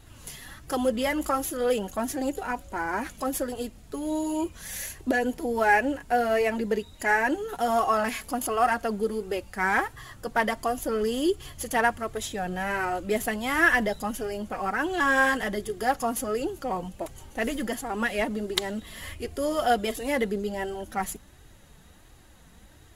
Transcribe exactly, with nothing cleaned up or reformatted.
Kemudian konseling. Konseling itu apa? Konseling itu bantuan uh, yang diberikan uh, oleh konselor atau guru B K kepada konseli secara profesional. Biasanya ada konseling perorangan, ada juga konseling kelompok. Tadi juga sama ya, bimbingan itu uh, biasanya ada bimbingan klasik